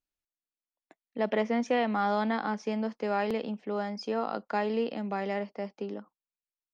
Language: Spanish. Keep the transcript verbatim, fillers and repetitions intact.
La presencia de Madonna haciendo este baile influenció a Kylie en bailar este estilo.